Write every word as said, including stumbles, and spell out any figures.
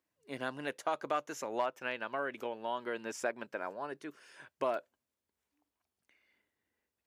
and I'm going to talk about this a lot tonight, and I'm already going longer in this segment than I wanted to, but